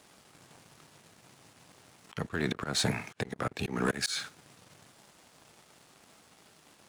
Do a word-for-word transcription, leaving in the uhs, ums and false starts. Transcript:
are pretty depressing. Think about the human race.